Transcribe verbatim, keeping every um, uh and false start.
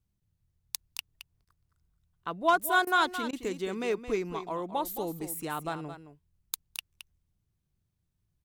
Aboɔten na atwe ne tegyirama epue ma ɔrebɔ sɔw besiaba no.